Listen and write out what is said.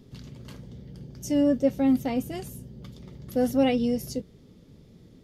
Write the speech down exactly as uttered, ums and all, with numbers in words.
two different sizes. So that's what I use to